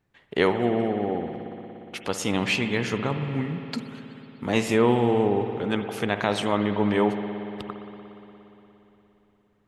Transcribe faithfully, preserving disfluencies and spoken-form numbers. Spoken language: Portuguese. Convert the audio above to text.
Eu, tipo assim, não cheguei a jogar muito, mas eu, eu lembro que eu fui na casa de um amigo meu.